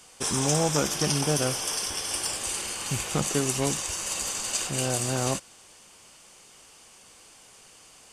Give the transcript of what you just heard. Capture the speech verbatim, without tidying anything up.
Getting more, but it's getting better. Okay, we'll go. Yeah, now.